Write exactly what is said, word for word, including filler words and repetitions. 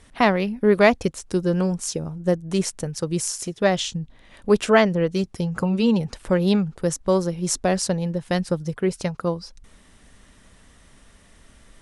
Henry regretted to the nuncio the distance of his situation, which rendered it inconvenient for him to expose his person in defense of the Christian cause.